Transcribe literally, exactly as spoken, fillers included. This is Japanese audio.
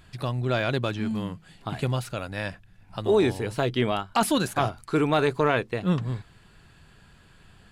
時間ぐらいあれば十分行けますからね、うんはい、あのー、多いですよ最近は。あ、そうですか。車で来られて、うんうん、